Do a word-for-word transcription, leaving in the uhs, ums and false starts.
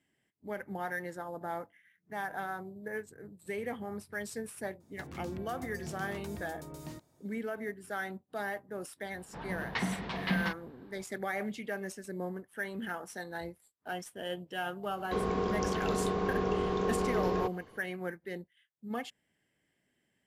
what modern is all about. That um, there's Zeta Homes, for instance, said, you know, I love your design, that we love your design, but those spans scare us. Um, they said, why haven't you done this as a moment frame house? And I, I said, uh, well, that's the next house. A steel moment frame would have been much